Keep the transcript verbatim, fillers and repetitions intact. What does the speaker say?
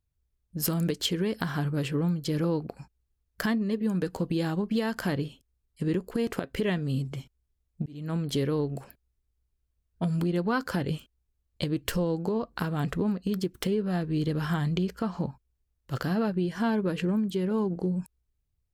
zombekirwe aha rubaju rw'omugyera ogu kandi n'ebyombeko byabo bya kare ebirikwetwa piramide biri n'omugyera ogu. Omu bwire bwa kare ebitoogo abantu b'omu Egypt ei babaire bahandiikaho bakaba babiiha aha rubaju rw'omugyera ogu.